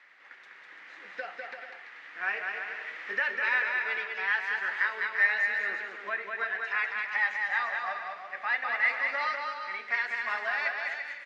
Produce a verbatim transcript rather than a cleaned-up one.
Right? It doesn't matter when he passes or how he passes or what, what attack he passes out. If I know an ankle dog and he passes my leg,